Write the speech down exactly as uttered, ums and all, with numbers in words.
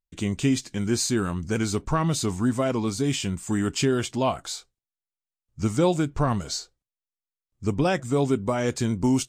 encased in this serum that is a promise of revitalization for your cherished locks. The Velvet Promise. The Black Velvet Biotin Boost